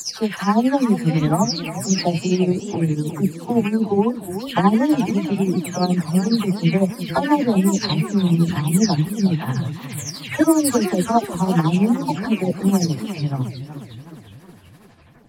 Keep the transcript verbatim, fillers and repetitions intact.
가능성이들이나 지금까지 올리고 있고 그리고 많은 이들이 이런 경험들을 하나님이 말씀이 많이 많습니다. 새로운 곳에서 더 낭만하게 응원해주세요.